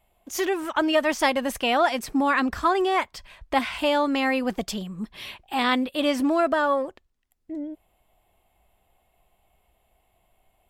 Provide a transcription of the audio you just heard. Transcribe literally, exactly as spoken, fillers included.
Sort of on the other side of the scale, it's more, I'm calling it the Hail Mary with the team. And it is more about